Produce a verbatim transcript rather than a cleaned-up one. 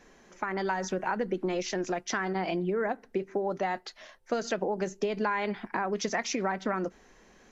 finalized with other big nations like China and Europe before that first of August deadline, uh, which is actually right around the